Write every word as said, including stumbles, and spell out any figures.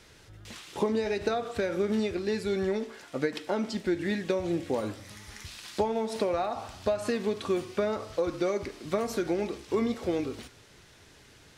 Première étape, faire revenir les oignons avec un petit peu d'huile dans une poêle. Pendant ce temps-là, passez votre pain hot dog vingt secondes au micro-ondes.